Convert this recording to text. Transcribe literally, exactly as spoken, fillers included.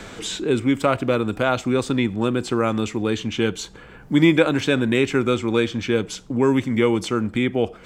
As we've talked about in the past, we also need limits around those relationships. We need to understand the nature of those relationships, where we can go with certain people.